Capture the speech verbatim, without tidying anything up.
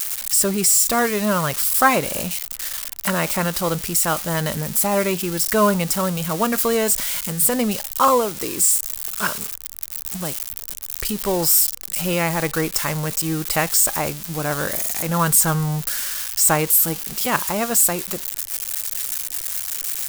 So he started in on like Friday, and I kind of told him peace out then. And then Saturday he was going and telling me how wonderful he is and sending me all of these, um, like people's, hey, I had a great time with you texts. I, whatever. I know on some sites, like, yeah, I have a site that